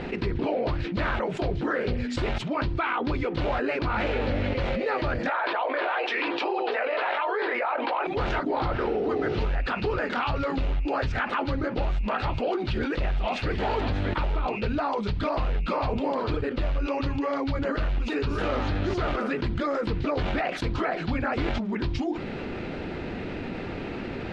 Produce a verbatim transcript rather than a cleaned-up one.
If they born, nine oh four bread, six one five where your boy lay my head. Never die, tell me like G two, tell it like I really had man. What I go do? When me bullet and bullet call the root boys scatter when me bust microphone, kill it, hospital. I found the laws of God, God won. Put the devil on the run when they represent the sun. You represent the guns and blow backs and crack when I hit you with the truth.